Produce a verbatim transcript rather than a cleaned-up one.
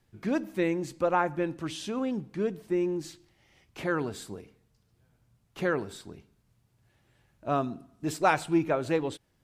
good things, but I've been pursuing good things carelessly. Carelessly. Um, this last week I was able